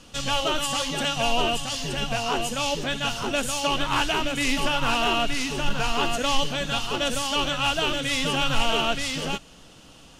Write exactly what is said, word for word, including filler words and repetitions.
شود سمت آب به اطراف نخلستان علم میزند، به اطراف نخلستان علم میزند.